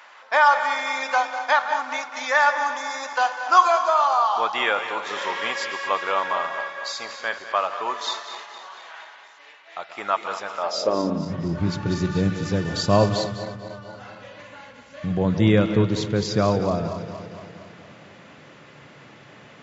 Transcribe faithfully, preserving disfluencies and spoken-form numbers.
É a vida, é bonita e é bonita no Gogó. Bom dia a todos os ouvintes do programa Sinfemp para Todos. Aqui na apresentação do vice-presidente Zé Gonçalves. Um bom dia todo especial a